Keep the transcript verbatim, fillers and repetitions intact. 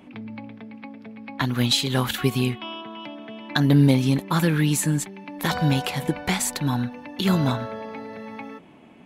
And when she loved with you, and a million other reasons that make her the best mum, your mum.